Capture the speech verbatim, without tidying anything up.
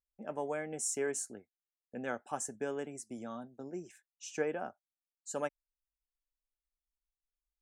of awareness seriously, then there are possibilities beyond belief, straight up. So my